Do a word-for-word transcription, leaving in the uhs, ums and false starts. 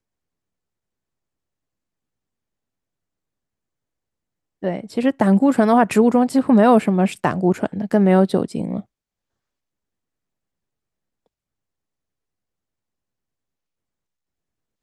对，其实胆固醇的话，植物中几乎没有什么是胆固醇的，更没有酒精了。